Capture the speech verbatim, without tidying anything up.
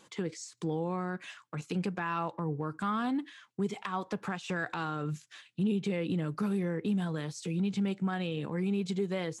to explore or think about or work on without the pressure of you need to, you know, grow your email list, or you need to make money, or you need to do this.